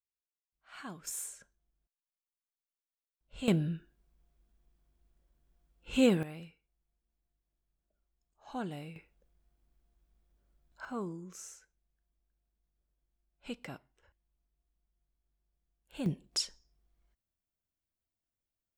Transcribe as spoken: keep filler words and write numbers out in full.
house, hymn, hero, hollow, holes, hiccup, hint.